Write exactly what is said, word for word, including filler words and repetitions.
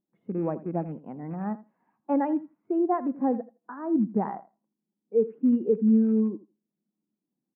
shitty white dude having internet. And I say that because I bet if he, if you